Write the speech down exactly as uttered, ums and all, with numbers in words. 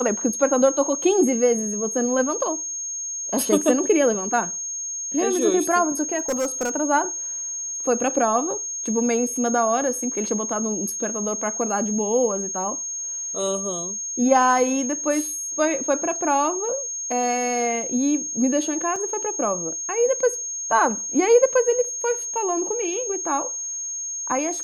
falei, porque o despertador tocou quinze vezes e você não levantou. Achei que você não queria levantar. Ele, ah, mas eu tenho prova, não sei o que, acordou super atrasado. Foi pra prova, tipo, meio em cima da hora, assim, porque ele tinha botado um despertador pra acordar de boas e tal. Aham. E aí, depois foi, foi pra prova, é, e me deixou em casa e foi pra prova. Aí depois, tá, e aí depois ele foi falando comigo e tal. Aí acho